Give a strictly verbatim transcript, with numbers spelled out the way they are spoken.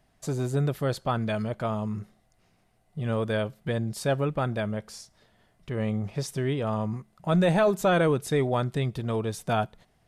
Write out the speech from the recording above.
This isn't the first pandemic. Um, you know, there have been several pandemics during history. Um, on the health side, I would say one thing to notice that